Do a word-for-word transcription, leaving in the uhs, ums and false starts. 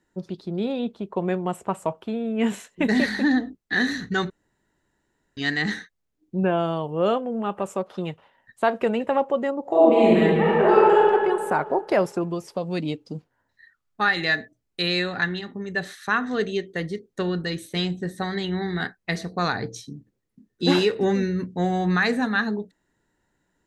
Um piquenique, comer umas paçoquinhas. Não, né? Não, amo uma paçoquinha. Sabe que eu nem estava podendo comer, né? Eu tava parando para pensar, qual que é o seu doce favorito? Olha, eu, a minha comida favorita de todas, sem exceção nenhuma, é chocolate. E o, o mais amargo